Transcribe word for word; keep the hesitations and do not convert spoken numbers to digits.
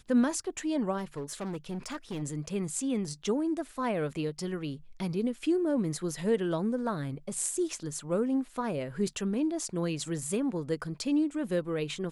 The musketry and rifles from the Kentuckians and Tennesseans joined the fire of the artillery, and in a few moments was heard along the line a ceaseless rolling fire whose tremendous noise resembled the continued reverberation of